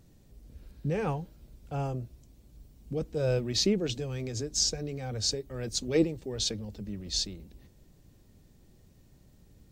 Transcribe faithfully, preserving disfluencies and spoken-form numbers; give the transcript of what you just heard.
Now, um, what the receiver's doing is it's sending out a sig- or it's waiting for a signal to be received.